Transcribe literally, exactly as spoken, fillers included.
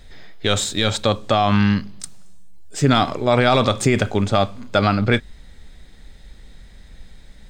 Jos, jos tota, sinä, Lari, aloitat siitä, kun sä oot tämän Brit-